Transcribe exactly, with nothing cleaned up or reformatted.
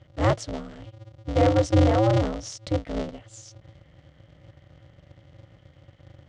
That's why there was no one else to greet us.